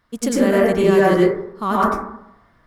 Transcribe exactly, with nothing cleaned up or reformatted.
நீச்சல் வேற தெரியாது.